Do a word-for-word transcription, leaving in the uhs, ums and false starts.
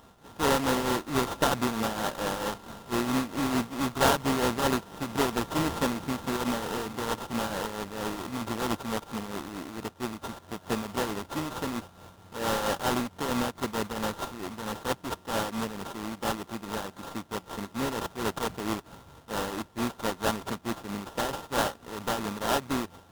come io stabile i gradi veliki definitivni sistema dosma među velikim općinama i republici prema broju definitivnih, ali to ne treba da nas, da nas opušta, moramo se i dalje pridržavati svih općinih mjera, sve to i, i pristup zvaničnom putu ministarstva, daljem radu.